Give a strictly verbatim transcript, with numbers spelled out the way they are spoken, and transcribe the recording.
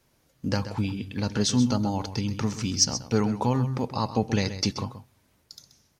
Da qui la presunta morte improvvisa per un colpo apoplettico.